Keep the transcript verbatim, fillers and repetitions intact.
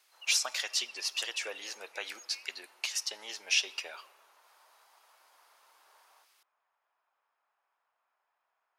Syncrétique de spiritualisme païoute et de christianisme shaker.